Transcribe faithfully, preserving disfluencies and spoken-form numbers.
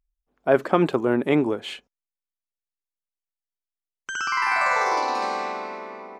I've come to learn English.